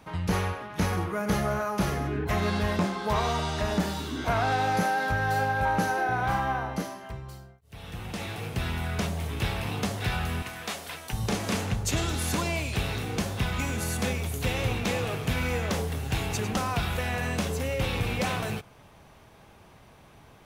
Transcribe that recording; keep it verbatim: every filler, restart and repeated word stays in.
You can run around any man you want, and I too sweet, you sweet thing, you appeal to my vanity. I'm an